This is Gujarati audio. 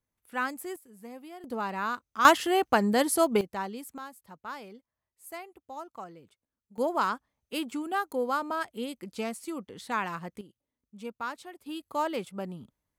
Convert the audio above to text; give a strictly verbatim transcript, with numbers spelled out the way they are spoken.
ફ્રાન્સિસ ઝેવિયર દ્વારા આશરે પંદરસો બેતાલીસમાં સ્થપાયેલ સેન્ટ પોલ કોલેજ, ગોવા એ જૂના ગોવામાં એક જેસ્યુટ શાળા હતી, જે પાછળથી કોલેજ બની.